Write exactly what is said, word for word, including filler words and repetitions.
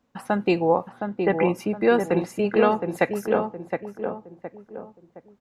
antiguo, de principios del siglo sexto.